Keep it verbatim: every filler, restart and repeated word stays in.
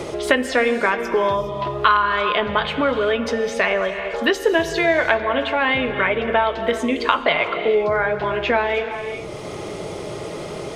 Since starting grad school, I am much more willing to say, like, this semester I want to try writing about this new topic, or I want to try